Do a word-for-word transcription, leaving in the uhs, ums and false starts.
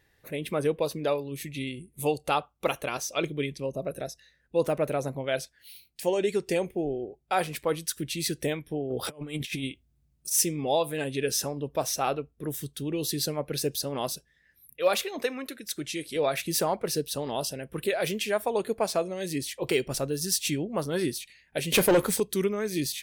frente, mas eu posso me dar o luxo de voltar pra trás. Olha que bonito, voltar pra trás. Voltar pra trás na conversa. Tu falou ali que o tempo... Ah, a gente pode discutir se o tempo realmente se move na direção do passado pro futuro ou se isso é uma percepção nossa. Eu acho que não tem muito o que discutir aqui. Eu acho que isso é uma percepção nossa, né? Porque a gente já falou que o passado não existe. Ok, o passado existiu, mas não existe. A gente já falou que o futuro não existe.